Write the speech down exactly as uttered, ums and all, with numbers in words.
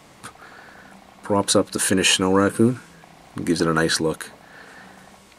props up the finished Snow Raccoon and gives it a nice look.